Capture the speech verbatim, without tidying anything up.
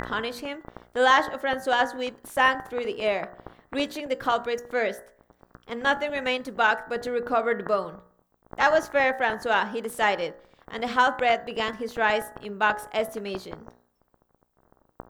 punish him, the lash of Francois' whip sank through the air, reaching the culprit first, and nothing remained to Buck but to recover the bone. That was fair, Francois, he decided, and the half-breed began his rise in Buck's estimation.